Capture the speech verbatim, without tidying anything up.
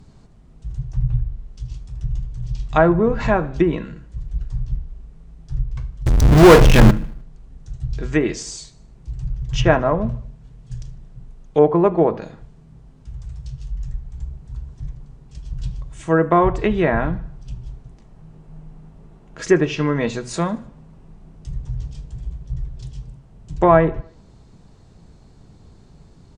I will have been watching this channel около года. For about a year. К следующему месяцу. By